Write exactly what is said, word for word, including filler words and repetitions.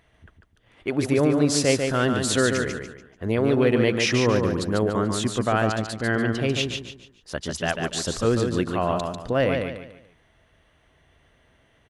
It was the only safe kind of surgery, and the only way to make sure there was no unsupervised experimentation, such as that which supposedly caused plague.